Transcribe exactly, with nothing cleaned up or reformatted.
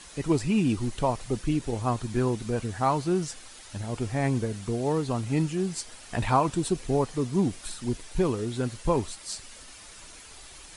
It was he who taught the people how to build better houses, and how to hang their doors on hinges, and how to support the roofs with pillars and posts.